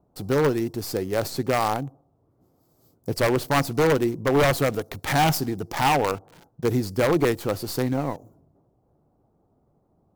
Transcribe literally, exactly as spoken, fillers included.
responsibility to say yes to God. It's our responsibility, but we also have the capacity, the power that he's delegated to us to say no.